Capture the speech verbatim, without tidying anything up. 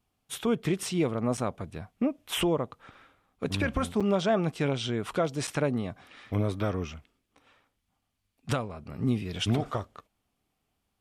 стоит тридцать евро на Западе. Ну, сорок. А теперь угу. просто умножаем на тиражи в каждой стране. У нас дороже. Да ладно, не веришь. Ну как?